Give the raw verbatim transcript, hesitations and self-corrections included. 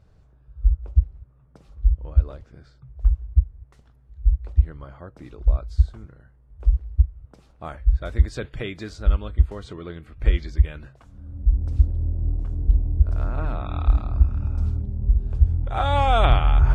Oh, I like this. I can hear my heartbeat a lot sooner. Alright, so I think it said pages that I'm looking for, so we're looking for pages again. Ah. Ah!